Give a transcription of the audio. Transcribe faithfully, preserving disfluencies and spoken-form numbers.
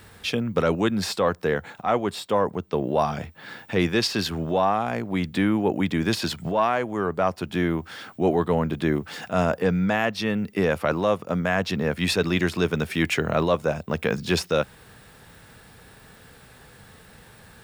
but I wouldn't start there. I would start with the why. Hey, this is why we do what we do. This is why we're about to do what we're going to do. Uh, imagine if. I love imagine if. You said leaders live in the future. I love that. Like uh, just the